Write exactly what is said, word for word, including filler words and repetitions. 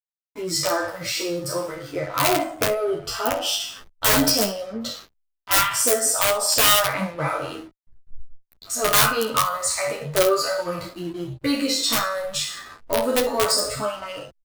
these darker shades over here. I have barely touched Untamed, Axis, All-Star, and Rowdy. So not being honest, I think those are going to be the biggest challenge over the course of twenty